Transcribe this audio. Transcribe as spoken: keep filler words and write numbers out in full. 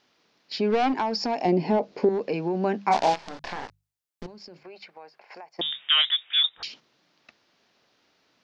She ran outside and helped pull a woman out of her car, most of which was flattened.